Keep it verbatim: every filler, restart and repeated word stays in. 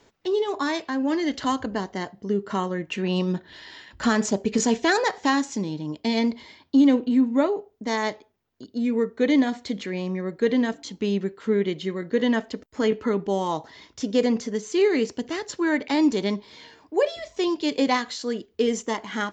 And you know, I, I wanted to talk about that blue collar dream concept because I found that fascinating. And, you know, you wrote that you were good enough to dream, you were good enough to be recruited, you were good enough to play pro ball, to get into the series, but that's where it ended. And what do you think it, it actually is that happened?